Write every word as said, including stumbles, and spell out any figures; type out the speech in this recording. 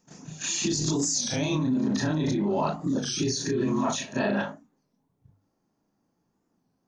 she's still staying in the maternity ward, but she's feeling much better.